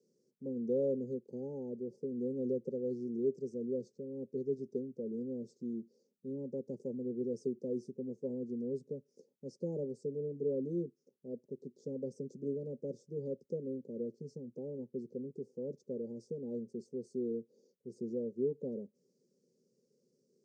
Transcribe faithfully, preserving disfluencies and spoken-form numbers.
mandando recado, ofendendo ali através de letras ali, acho que é uma perda de tempo ali, né? Acho que nenhuma plataforma deveria aceitar isso como forma de música. Mas, cara, você me lembrou ali a época que tinha bastante briga na parte do rap também, cara. Aqui em São Paulo, uma coisa que é muito forte, cara, é Racionais. Não sei se você, você já ouviu, cara.